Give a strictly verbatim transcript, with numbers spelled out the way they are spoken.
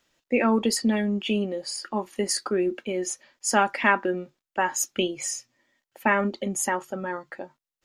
The oldest known genus of this group is "Sarcabum bass bies", found in South America.